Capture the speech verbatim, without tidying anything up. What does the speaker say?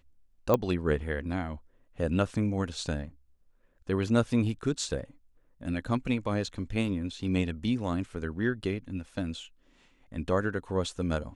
doubly red-haired now, had nothing more to say. There was nothing he could say, and accompanied by his companions, he made a beeline for the rear gate in the fence and darted across the meadow.